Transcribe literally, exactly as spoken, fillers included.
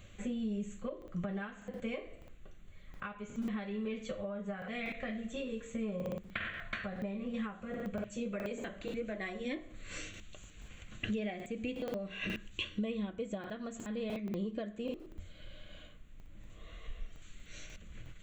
ही इसको बना सकते हैं। आप इसमें हरी मिर्च और ज़्यादा ऐड कर लीजिए एक से, पर मैंने यहाँ पर बच्चे बड़े सबके लिए बनाई है ये रेसिपी, तो मैं यहाँ पे ज़्यादा मसाले ऐड नहीं करती हूँ।